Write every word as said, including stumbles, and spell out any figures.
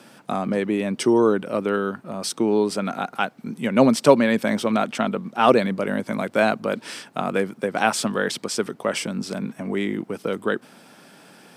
uh, maybe, and toured other uh, schools. And I, I, you know, no one's told me anything, so I'm not trying to out anybody or anything like that. But uh, they've they've asked some very specific questions, and and we with a great